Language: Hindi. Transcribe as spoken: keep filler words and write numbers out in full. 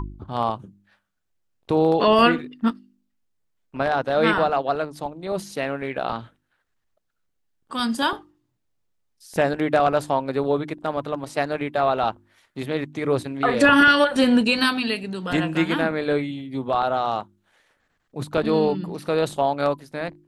हाँ। तो और फिर हाँ, मजा आता है। वो एक हाँ, वाला वाला सॉन्ग नहीं, वो सेनोरिटा। कौन सा? सेनोरिटा वाला सॉन्ग है जो, वो भी कितना मतलब सेनोरिटा वाला, जिसमें ऋतिक रोशन भी है। अच्छा हाँ, वो जिंदगी ना मिलेगी दोबारा का जिंदगी ना? ना मिलेगी दोबारा। उसका जो, हम्म। उसका जो सॉन्ग है वो किसने